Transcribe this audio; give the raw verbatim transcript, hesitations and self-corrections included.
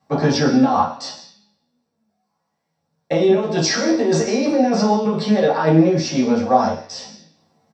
because you're not. And you know, the truth is, even as a little kid, I knew she was right.